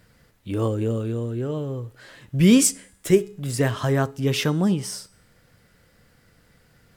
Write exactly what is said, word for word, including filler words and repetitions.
Yo yo yo yo. Biz tek düze hayat yaşamayız.